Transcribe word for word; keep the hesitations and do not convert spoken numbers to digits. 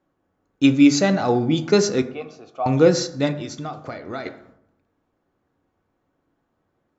If we send our weakest against the strongest, then it's not quite right.